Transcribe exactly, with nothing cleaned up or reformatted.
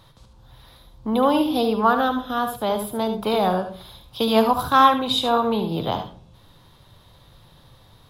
نوعی حیوانم هست به اسم دل که یهو خر میشه و میگیره.